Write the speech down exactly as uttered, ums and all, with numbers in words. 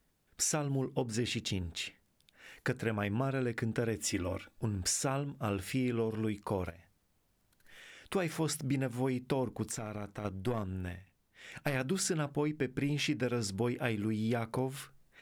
Psalmul optzeci și cinci. Către mai marele cântăreților, un psalm al fiilor lui Core. Tu ai fost binevoitor cu țara ta, Doamne, ai adus înapoi pe prinșii de război ai lui Iacov,